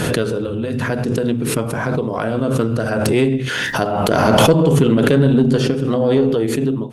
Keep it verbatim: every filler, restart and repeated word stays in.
كذا، لو لقيت حد تاني بيفهم في حاجة معينة فأنت هت إيه هت... هتحطه في المكان اللي أنت شايف إن هو يقدر يفيد المجتمع.